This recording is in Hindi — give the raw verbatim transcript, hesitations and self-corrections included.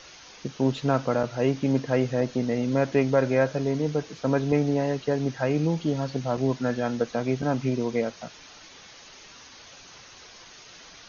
फिर पूछना पड़ा भाई कि मिठाई है कि नहीं। मैं तो एक बार गया था लेने, बट समझ में ही नहीं आया कि यार मिठाई लूं कि यहाँ से भागूं अपना जान बचा के, इतना भीड़ हो गया था।